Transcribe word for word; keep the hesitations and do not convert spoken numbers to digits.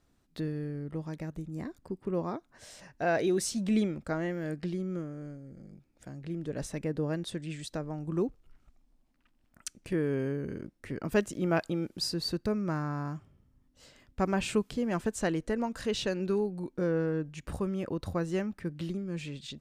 de Laura Gardenia. Coucou Laura. Euh, et aussi Glim, quand même. Glim, euh, enfin Glim de la saga d'Oren, celui juste avant Glow. Que, que, en fait, il m'a, il, ce, ce tome m'a... pas m'a choqué, mais en fait, ça allait tellement crescendo euh, du premier au troisième que Glim, j'ai, j'ai